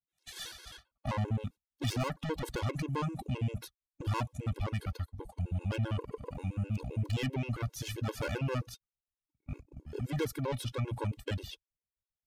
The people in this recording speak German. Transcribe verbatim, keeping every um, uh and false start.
Ähm, ich lag dort auf der Hantelbank und habe eine Panikattacke bekommen. Meine ähm, Umgebung hat sich wieder verändert. Wie das genau zustande kommt, werde ich